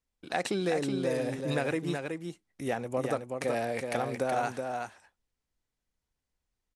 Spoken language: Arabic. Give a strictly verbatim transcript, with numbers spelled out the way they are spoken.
الاكل ال- المغربي المغربي يعني برضك يعني برضك آه، الكلام ده الكلام ده